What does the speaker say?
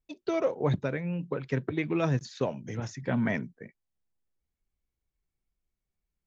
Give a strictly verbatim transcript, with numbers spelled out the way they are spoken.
Terminator o estar en cualquier película de zombies, básicamente.